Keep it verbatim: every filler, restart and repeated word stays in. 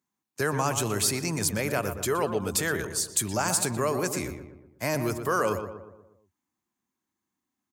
Their modular seating is made out of durable materials to last and grow with you. And with Burrow,